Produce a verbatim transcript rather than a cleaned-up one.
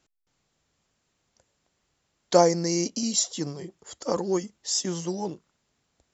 тайные истины второй сезон